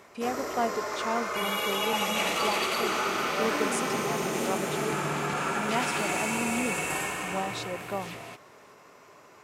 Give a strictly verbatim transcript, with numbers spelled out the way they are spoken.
Pierre replied that the child belonged to a woman in a black coat who had been sitting there with the dormitory, and he asked whether anyone knew where she had gone.